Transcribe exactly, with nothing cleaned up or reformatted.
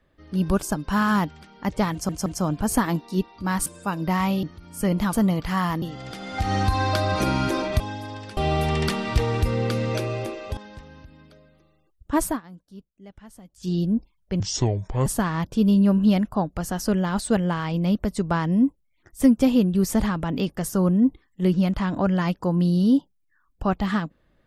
มีบทสัมภาษณ์อาจารย์สมสมสอนภาษาอังกฤษมาฟังได้เสิญทางเสนอทานภาษาอังกฤษและภาษาจีนเป็นสองภาษาที่นิยมเรียนของประชาชนลาวส่วนหลายในปัจจุบันซึ่งจะเห็นอยู่สถาบันเอกชนหรือเรียนทางออนไลน์ก็มีพอถ้าหาก